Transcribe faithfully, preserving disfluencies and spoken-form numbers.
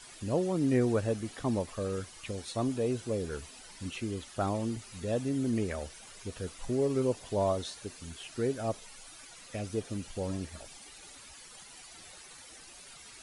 No one knew what had become of her till some days later, when she was found dead in the meal, with her poor little claws sticking straight up as if imploring help.